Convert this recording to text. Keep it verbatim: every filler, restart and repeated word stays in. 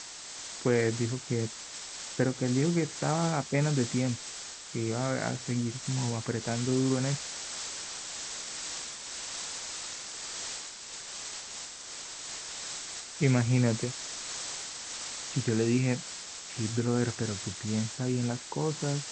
pues dijo que, pero que él dijo que estaba apenas de tiempo, que iba a seguir como apretando duro en eso. Imagínate. Y yo le dije, sí, brother, pero tú piensa bien las cosas,